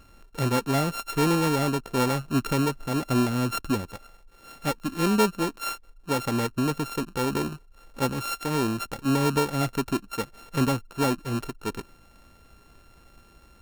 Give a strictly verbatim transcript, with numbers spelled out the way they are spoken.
and at last, turning around a corner, we came upon a large piazza, at the end of which was a magnificent building of a strange but noble architecture and of great antiquity.